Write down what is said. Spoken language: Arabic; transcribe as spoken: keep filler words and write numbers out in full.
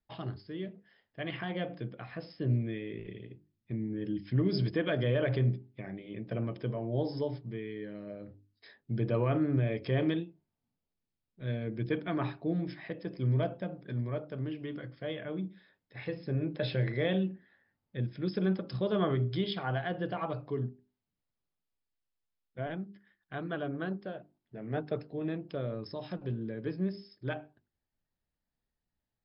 راحة نفسية. تاني حاجة بتبقى حاسس ان ان الفلوس بتبقى جاية لك انت. يعني انت لما بتبقى موظف ب- بدوام كامل، آه، بتبقى محكوم في حتة المرتب. المرتب مش بيبقى كفاية قوي. تحس ان انت شغال، الفلوس اللي انت بتاخدها ما بتجيش على قد تعبك كله. فاهم؟ اما لما انت لما انت تكون انت صاحب البيزنس، لا،